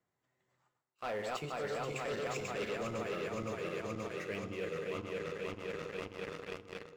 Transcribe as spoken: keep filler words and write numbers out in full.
Hires two square one of one of one of one of